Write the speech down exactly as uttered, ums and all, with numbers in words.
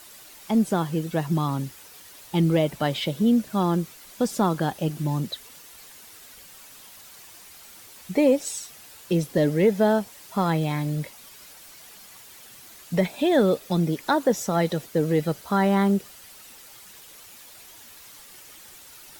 and Zahid Rahman, and read by Shaheen Khan for Saga Egmont. This is the River Payang. The hill on the other side of the River Payang